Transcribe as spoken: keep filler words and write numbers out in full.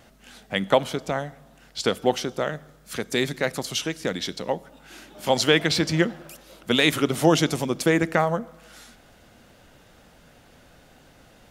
Henk Kamp zit daar, Stef Blok zit daar, Fred Teven kijkt wat verschrikt, ja die zit er ook. Frans Wekers zit hier. We leveren de voorzitter van de Tweede Kamer.